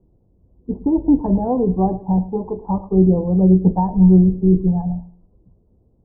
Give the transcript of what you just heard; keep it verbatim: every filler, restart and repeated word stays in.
The station primarily broadcasts local talk radio related to Baton Rouge, Louisiana.